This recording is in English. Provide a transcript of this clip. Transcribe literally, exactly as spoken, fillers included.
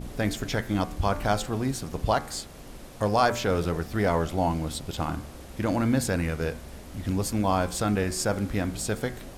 Thanks for checking out the podcast release of The Plex. Our live show is over three hours long most of the time. If you don't want to miss any of it, you can listen live Sundays seven p.m. Pacific,